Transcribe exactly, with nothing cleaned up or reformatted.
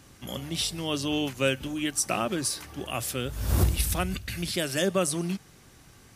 Und nicht nur so, weil du jetzt da bist, du Affe. Ich fand mich ja selber so nie